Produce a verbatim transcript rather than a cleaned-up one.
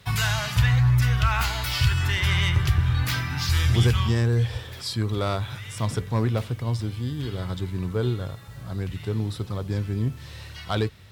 Vous êtes bien sur la cent sept point huit, la fréquence de vie, la radio Vie Nouvelle. Amis auditeurs, nous vous souhaitons la bienvenue à l'écoute